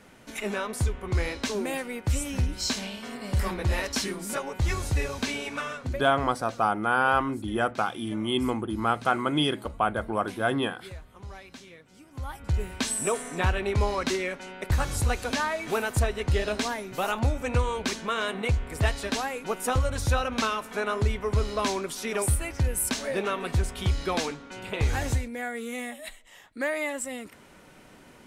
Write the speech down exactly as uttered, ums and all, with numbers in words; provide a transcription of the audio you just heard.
And I'm Superman, ooh. Mary P. Coming at you. So if you still be my... Sedang masa tanam, dia tak ingin memberi makan menir kepada keluarganya. Nope, not anymore, dear. It cuts like a knife when I tell you get a wife. But I'm moving on with my Nick. Is that your wife? Well, tell her to shut her mouth, then I'll leave her alone. If she don't, then I'ma just keep going. Damn. I see Marianne. Marianne saying.